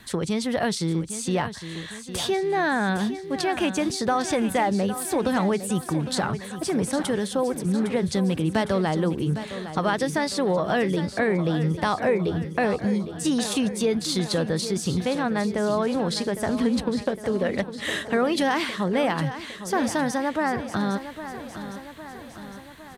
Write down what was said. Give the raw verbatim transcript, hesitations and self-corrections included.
我今天是不是二十七啊？天哪！我竟然可以坚持到现在，每一次我都想为自己鼓掌，而且每次都觉得说我怎么那么认真，每个礼拜都来录音，好吧？这算是我二零二零到二零二一继续坚持着的事情，非常难得哦。因为我是一个三分钟热度的人，很容易觉得哎好累啊，算了算了算了，不然呃。